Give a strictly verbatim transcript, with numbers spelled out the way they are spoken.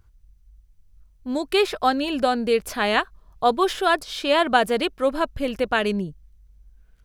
মুকেশ অনিল দ্বন্দ্বের ছায়া অবশ্য আজ শেয়ার বাজারে প্রভাব ফেলতে পারেনি।